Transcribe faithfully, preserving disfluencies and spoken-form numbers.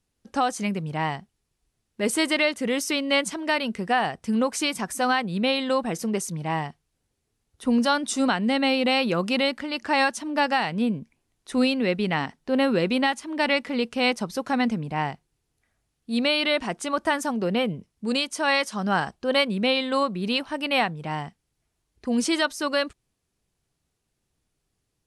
부터 진행됩니다. 메시지를 들을 수 있는 참가 링크가 등록 시 작성한 이메일로 발송됐습니다. 종전 줌 안내 메일에 여기를 클릭하여 참가가 아닌 조인 웨비나 또는 웨비나 참가를 클릭해 접속하면 됩니다. 이메일을 받지 못한 성도는 문의처에 전화 또는 이메일로 미리 확인해야 합니다. 동시 접속은